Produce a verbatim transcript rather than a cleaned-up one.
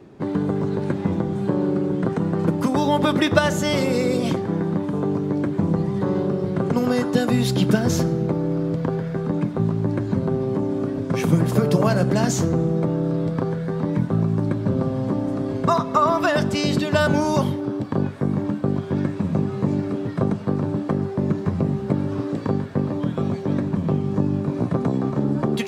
Cours, on peut plus passer. Non mais t'as vu ce qui passe? Je veux le feuilleton à la place. Oh oh, vertige de l'amour. Tu